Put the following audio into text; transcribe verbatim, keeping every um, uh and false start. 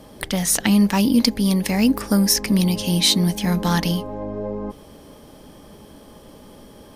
practice, I invite you to be in very close communication with your body.